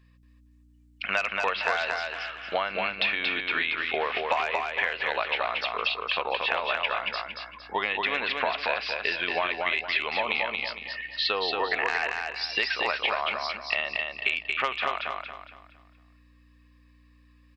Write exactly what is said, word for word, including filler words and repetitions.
And that, of course, has one, two, three, four, five pairs of electrons for a total of ten electrons. What we're going to do in this process is we want to create two ammoniums. So we're going to add six electrons and eight protons.